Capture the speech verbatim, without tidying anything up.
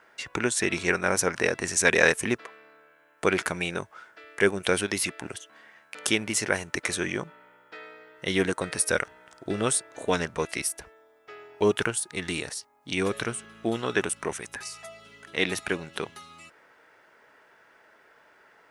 Los discípulos se dirigieron a las aldeas de Cesarea de Filipo. Por el camino, preguntó a sus discípulos: ¿Quién dice la gente que soy yo? Ellos le contestaron: unos Juan el Bautista, otros Elías y otros uno de los profetas. Él les preguntó: